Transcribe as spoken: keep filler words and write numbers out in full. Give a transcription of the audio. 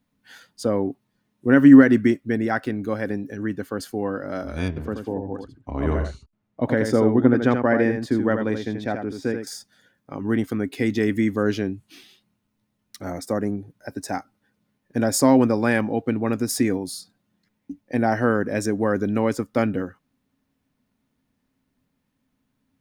So whenever you're ready, Benny, I can go ahead and, and read the first four, uh, Man, the first four horses. All yours. Okay. Okay, okay, so, so we're going to jump right into Revelation chapter six, um, reading from the K J V version, uh, starting at the top. And I saw when the Lamb opened one of the seals, and I heard, as it were, the noise of thunder.